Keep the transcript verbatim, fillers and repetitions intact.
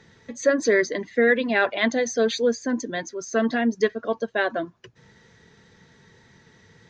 Its censors in ferreting out anti-socialist sentiments was sometimes difficult to fathom.